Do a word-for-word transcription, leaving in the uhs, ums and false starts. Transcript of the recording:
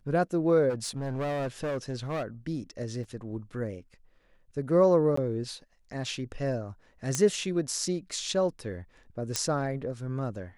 Without the words, Manuela felt his heart beat as if it would break. The girl arose, ashy pale, as if she would seek shelter by the side of her mother.